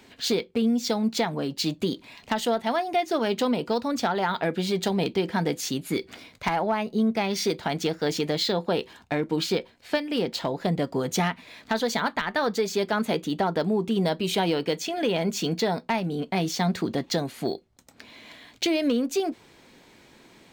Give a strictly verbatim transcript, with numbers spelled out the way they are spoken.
是兵凶战危之地。他说，台湾应该作为中美沟通桥梁，而不是中美对抗的棋子。台湾应该是团结和谐的社会，而不是分裂仇恨的国家。他说，想要达到这些刚才提到的目的呢，必须要有一个清廉、勤政、爱民、爱乡土的政府。至于民进